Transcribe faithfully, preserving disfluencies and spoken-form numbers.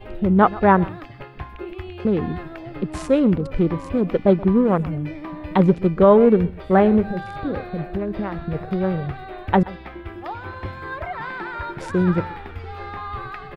He had not ground me. It seemed, as Peter said, that they grew on him, as if the gold and flame of her spirit had burnt out in the corona, as scenes of